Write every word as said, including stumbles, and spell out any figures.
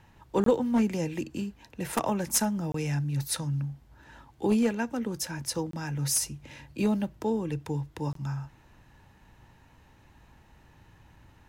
O loo mai le alii le whaolatanga o ea mi o tonu. O ia lava lo tātou malosi i ona pō le puapuanga.